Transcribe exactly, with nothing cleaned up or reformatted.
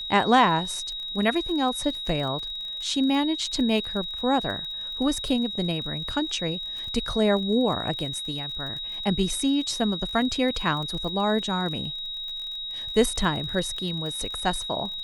At last, when everything else had failed, she managed to make her brother, who was king of the neighboring country, declare war against the emperor and besiege some of the frontier towns with a large army. This time her scheme was successful.